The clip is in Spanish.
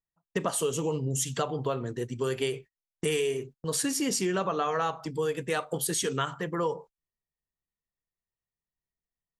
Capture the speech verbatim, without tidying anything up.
¿Te pasó eso con música puntualmente? Tipo de que, te, no sé si decir la palabra, tipo de que te obsesionaste, pero